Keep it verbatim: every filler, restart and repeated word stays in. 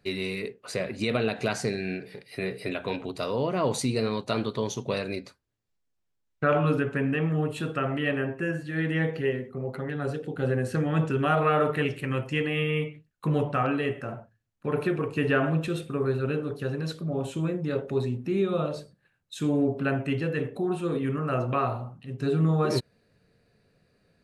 Eh, o sea, ¿llevan la clase en, en, en la computadora o siguen anotando todo en su cuadernito? Carlos, depende mucho también. Antes yo diría que como cambian las épocas, en este momento es más raro que el que no tiene como tableta. ¿Por qué? Porque ya muchos profesores lo que hacen es como suben diapositivas, su plantilla del curso y uno las baja. Entonces uno va